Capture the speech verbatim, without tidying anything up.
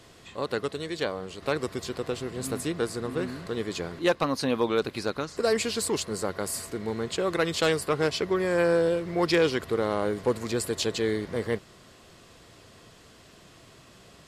O, tego to nie wiedziałem, że tak? Dotyczy to też również stacji benzynowych? Mm. To nie wiedziałem. Jak pan ocenia w ogóle taki zakaz? Wydaje mi się, że słuszny zakaz w tym momencie, ograniczając trochę szczególnie młodzieży, która po dwudziestej trzeciej najchętniej